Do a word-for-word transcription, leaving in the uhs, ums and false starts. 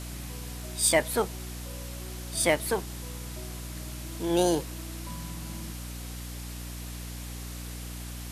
Chapsu, chapsu, ni.